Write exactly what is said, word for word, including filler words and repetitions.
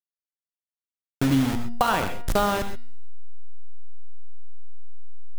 礼拜三。